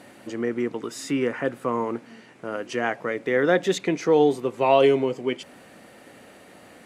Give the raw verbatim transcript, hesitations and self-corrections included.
You may be able to see a headphone uh, jack right there. That just controls the volume with which